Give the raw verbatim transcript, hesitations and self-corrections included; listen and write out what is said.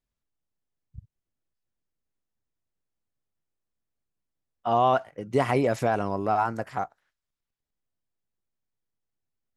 اه دي حقيقة فعلا، والله عندك حق.